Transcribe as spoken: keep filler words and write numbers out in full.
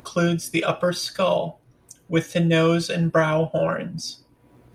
includes the upper skull, with the nose and brow horns.